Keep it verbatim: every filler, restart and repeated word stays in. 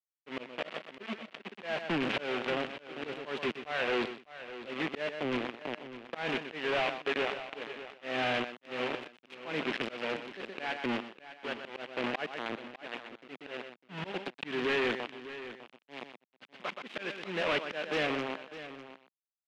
trying to figure out, and you know, it's funny because as I sit back and recollect on my time, I think there's a multitude of areas. I wish I had seen that like that then.